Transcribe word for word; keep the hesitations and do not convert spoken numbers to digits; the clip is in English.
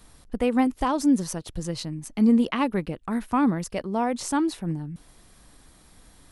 But they rent thousands of such positions, and in the aggregate, our farmers get large sums from them.